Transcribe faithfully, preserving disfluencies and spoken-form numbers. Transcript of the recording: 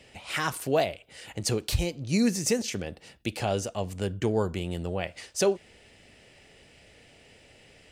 halfway. And so it can't use its instrument because of the door being in the way. So